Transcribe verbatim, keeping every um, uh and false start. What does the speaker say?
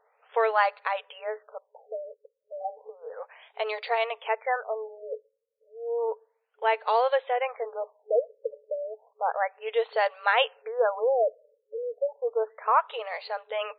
for, like, ideas to pull into you, and you're trying to catch them, and you, you, like, all of a sudden can just say something that, like you just said, might be a lyric, and you think you're just talking or something,